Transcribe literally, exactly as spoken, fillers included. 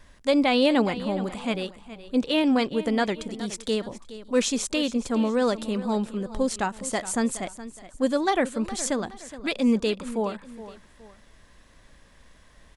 Then Diana went home with a headache, and Anne went with another to the East Gable, where she stayed until Marilla came home from the post office at sunset, with a letter from Priscilla, written the day before.